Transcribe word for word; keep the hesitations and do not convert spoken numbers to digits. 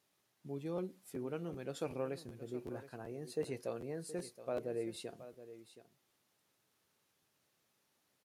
Bujold figuró en numerosos roles en películas canadienses y estadounidenses para televisión.